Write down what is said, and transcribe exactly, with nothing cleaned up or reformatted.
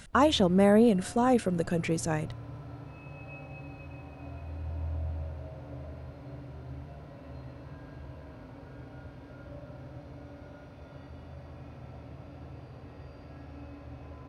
I shall marry and fly from the countryside.